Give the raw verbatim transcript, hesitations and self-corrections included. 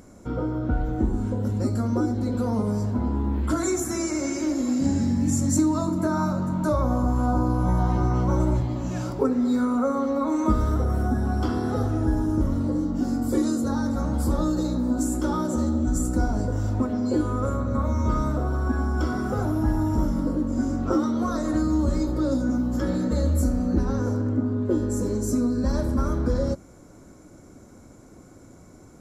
I think I might be going crazy since you walked out the door. When you're on my mind, feels like I'm floating with stars in the sky. When you're on my mind, I'm wide awake but I'm dreaming tonight. Since you left my bed.